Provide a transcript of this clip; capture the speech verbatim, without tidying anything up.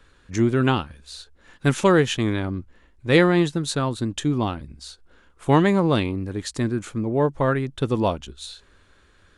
drew their knives, and flourishing them, they arranged themselves in two lines, forming a lane that extended from the war party to the lodges.